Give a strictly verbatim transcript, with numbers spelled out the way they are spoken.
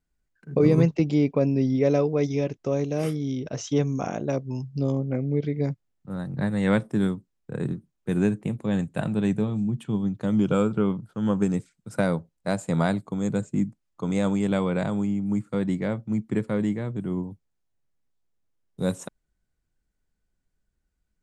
No, Obviamente que cuando llega la U va a llegar toda helada y así es mala, po. No, no es muy rica. no dan ganas y aparte lo- eh, perder tiempo calentándola y todo es mucho, en cambio la otra son más beneficios, o sea, hace mal comer así comida muy elaborada, muy, muy fabricada, muy prefabricada, pero